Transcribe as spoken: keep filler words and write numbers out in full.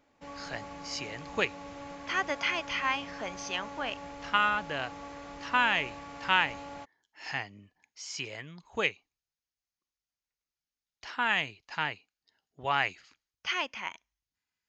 很贤惠。他的太太很贤惠。他的太太很贤惠。太太 wife 太太